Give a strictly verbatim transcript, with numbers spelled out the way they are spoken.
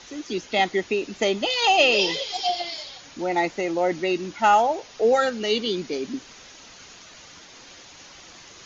You stamp your feet and say, nay, when I say Lord Baden-Powell or Lady Baden.